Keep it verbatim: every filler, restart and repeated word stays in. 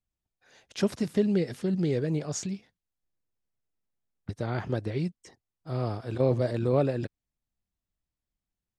شفت فيلم فيلم ياباني اصلي بتاع احمد عيد. اه اللي هو بقى اللي هو اللي